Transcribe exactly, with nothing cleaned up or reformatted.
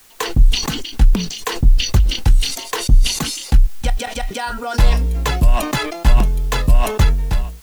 Yeah, yeah, yeah, yeah, running. Uh, uh, uh.